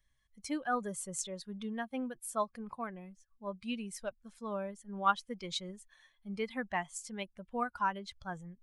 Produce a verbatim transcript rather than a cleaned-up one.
The two eldest sisters would do nothing but sulk in corners, while Beauty swept the floors and washed the dishes, and did her best to make the poor cottage pleasant.